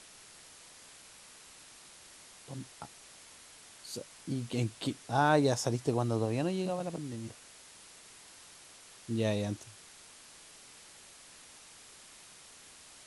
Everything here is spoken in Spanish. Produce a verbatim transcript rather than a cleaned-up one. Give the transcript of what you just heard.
So- ¿Y en qué? Ah, ya saliste cuando todavía no llegaba la pandemia. Ya, ya, ent-